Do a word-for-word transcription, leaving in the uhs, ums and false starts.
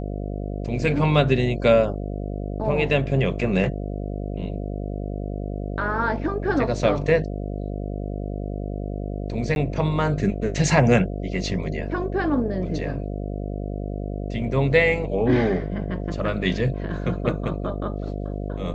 동생 편만 들으니까 형에 어. 대한 편이 없겠네. 음. 아, 형편 제가 싸울 없어. 때 동생 편만 듣는 세상은 이게 질문이야. 형편없는 문제야. 세상. 딩동댕. 오, 잘한다 이제. 어.